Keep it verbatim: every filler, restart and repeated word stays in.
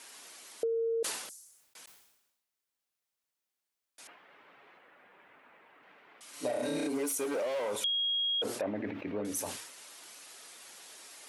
لا مين اللي بيمثل اه بتاع ماجد الكدواني صح.